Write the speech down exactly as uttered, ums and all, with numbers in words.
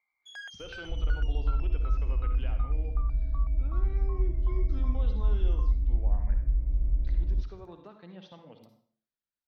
Все, що йому треба було зробити, це сказати: бля, ну... Можна я з вами? Люди б сказали: так, звісно, можна.